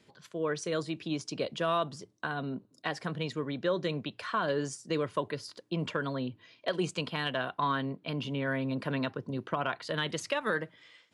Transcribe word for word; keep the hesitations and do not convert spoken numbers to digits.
for sales V Ps to get jobs um, as companies were rebuilding because they were focused internally, at least in Canada, on engineering and coming up with new products. And I discovered